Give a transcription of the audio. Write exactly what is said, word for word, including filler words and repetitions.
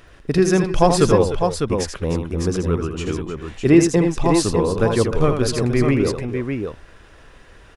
"It is impossible," exclaimed the miserable Jew. "It is impossible that your purpose can be real.